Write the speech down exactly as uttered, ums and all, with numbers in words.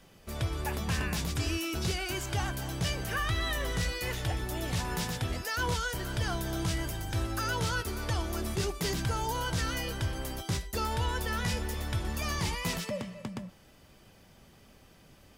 D J's got me high, and I wanna know if, I wanna know if you could go all night, go all night, yeah.